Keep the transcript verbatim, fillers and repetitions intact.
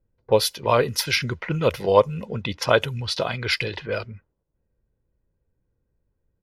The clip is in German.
Post war inzwischen geplündert worden und die Zeitung musste eingestellt werden.